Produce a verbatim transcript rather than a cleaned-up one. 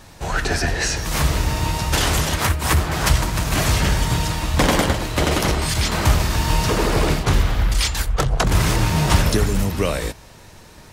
What is this? Dylan O'Brien.